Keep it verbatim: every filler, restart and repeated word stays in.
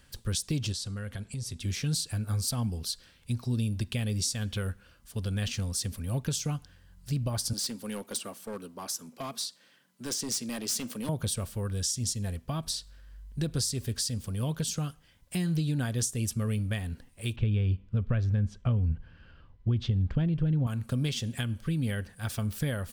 prestigious American institutions and ensembles, including the Kennedy Center for the National Symphony Orchestra, the Boston Symphony Orchestra for the Boston Pops, the Cincinnati Symphony Orchestra for the Cincinnati Pops, the Pacific Symphony Orchestra, and the United States Marine Band, aka the President's Own, which in twenty twenty-one commissioned and premiered a fanfare